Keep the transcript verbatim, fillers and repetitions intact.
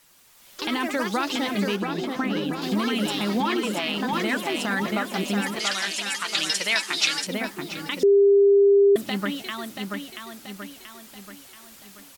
And after Russia invaded Ukraine, many in Taiwan say they're concerned about something happening to their country. To their country. Alan Ibrahim, Alan Ibrahim, Alan Ibrahim, Alan Ibrahim.